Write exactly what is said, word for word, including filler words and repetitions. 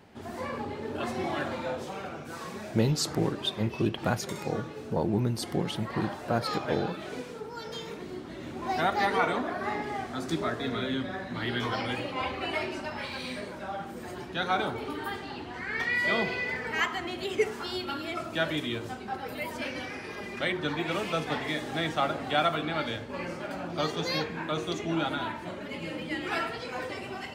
Men's sports include basketball, while women's sports include basketball. आप क्या खा रहे हो? असली पार्टी हमारे ये भाई बहन कर रहे हैं। क्या खा रहे हो? क्यों? क्या पी रही है? भाई जल्दी करो, दस बज गए, नहीं साढ़े ग्यारह बजने वाले हैं। कल तो स्कूल कल तो स्कूल जाना है।